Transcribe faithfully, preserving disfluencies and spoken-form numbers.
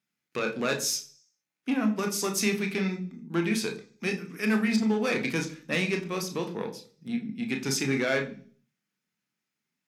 but let's, you know, let's let's see if we can reduce it in, in a reasonable way, because now you get the best of both worlds. You you get to see the guy